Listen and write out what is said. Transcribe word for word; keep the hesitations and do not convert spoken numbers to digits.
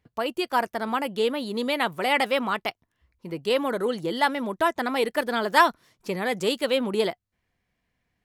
பைத்தியக்காரத்தனமான கேமை இனிமே நான் விளையாடவே மாட்டேன். இந்த கேமோட ரூல் எல்லாமே முட்டாள்தனமா இருக்கறதுனால தான் என்னால ஜெயிக்கவே முடியல.